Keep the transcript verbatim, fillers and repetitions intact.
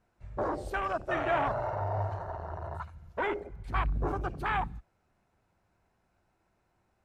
Shoot that thing down! Eight, cut for the top!